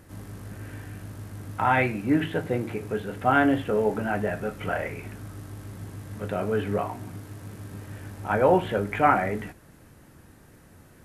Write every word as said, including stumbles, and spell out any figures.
I used to think it was the finest organ I'd ever play, but I was wrong. I also tried